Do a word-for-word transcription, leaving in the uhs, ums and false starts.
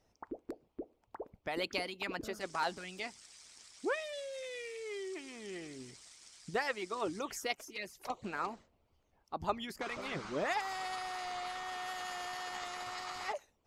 पहले कैरी के हम अच्छे से बाल धोएंगे। There we go, look sexy as fuck now। अब हम यूज करेंगे